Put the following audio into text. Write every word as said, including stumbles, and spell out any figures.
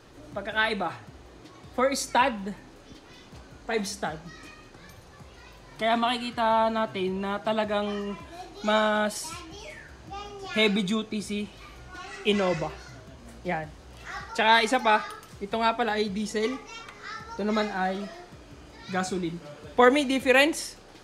Pagkakaiba. For stud, five stud. Kaya makikita natin na talagang mas heavy duty si Innova. Yan. Tsaka isa pa, ito nga pala ay diesel. Ito naman ay gasoline. For me, difference,